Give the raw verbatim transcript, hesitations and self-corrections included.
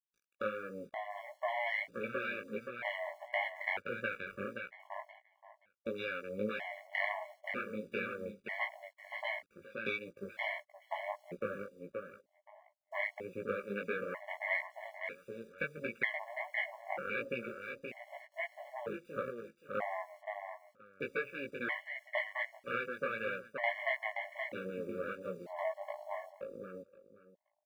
especially if you're I try to